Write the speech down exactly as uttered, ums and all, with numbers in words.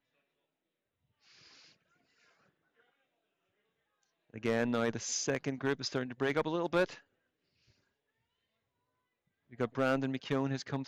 Again, now the second group is starting to break up a little bit. We've got Brandon McKeown has come